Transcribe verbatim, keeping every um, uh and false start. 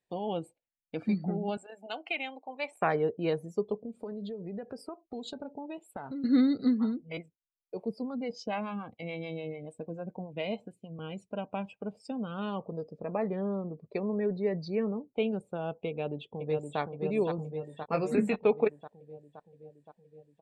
pessoas, eu Uhum. fico às vezes não querendo conversar e e às vezes eu tô com fone de ouvido e a pessoa puxa pra conversar. Uhum, uhum. Mas eu costumo deixar, eh, essa coisa da conversa, assim, mais pra parte profissional, quando eu tô trabalhando, porque eu no meu dia a dia eu não tenho essa pegada de Pegada de conversar com conversar, curioso. conversar, Mas você conversar, citou coisas conversar, conversar, conversar, conversar, conversar.